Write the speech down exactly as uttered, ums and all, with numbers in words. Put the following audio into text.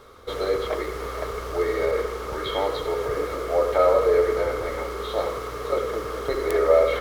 States, we, we are responsible for infant mortality every damn thing under the sun. So it's completely irrational.